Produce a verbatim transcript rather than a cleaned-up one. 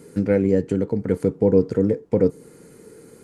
En realidad yo lo compré fue por otro, le- por otro